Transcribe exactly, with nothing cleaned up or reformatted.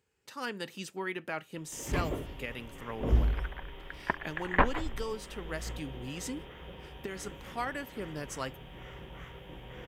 time that he's worried about himself getting thrown away. And when Woody goes to rescue Wheezy, there's a part of him that's like,